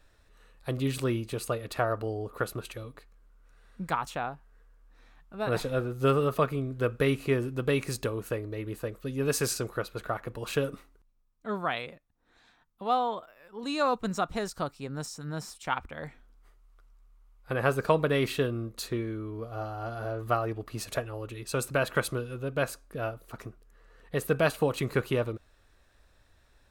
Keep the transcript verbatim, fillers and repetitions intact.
and usually just like a terrible Christmas joke. Gotcha. But... The, the the fucking the baker the baker's dough thing made me think, but yeah, this is some Christmas cracker bullshit. Right. Well, Leo opens up his cookie in this in this chapter, and it has the combination to uh, a valuable piece of technology. So it's the best Christmas, the best uh, fucking, it's the best fortune cookie ever.